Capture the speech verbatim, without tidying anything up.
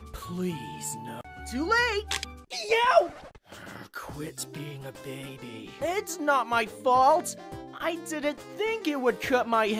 Please, no. Too late! Yow! Quit being a baby. It's not my fault. I didn't think it would cut my